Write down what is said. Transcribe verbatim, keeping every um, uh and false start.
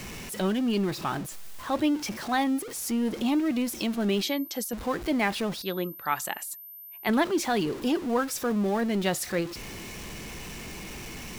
its own immune response, helping to cleanse, soothe, and reduce inflammation to support the natural healing process. And let me tell you, it works for more than just scraped.